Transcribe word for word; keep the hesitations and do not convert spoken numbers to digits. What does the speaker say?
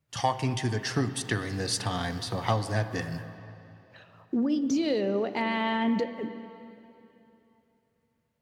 talking to the troops during this time. So how's that been? We do, and